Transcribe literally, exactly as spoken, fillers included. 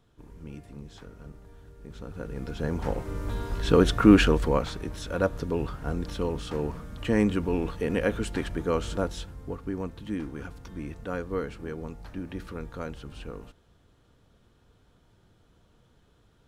meetings and things like that in the same hall. So it's crucial for us. It's adaptable and it's also changeable in acoustics because that's what we want to do. We have to be diverse. We want to do different kinds of shows.